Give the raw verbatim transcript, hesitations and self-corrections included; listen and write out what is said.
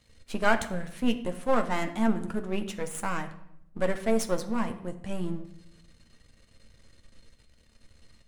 She got to her feet before Van Emmon could reach her side, but her face was white with pain.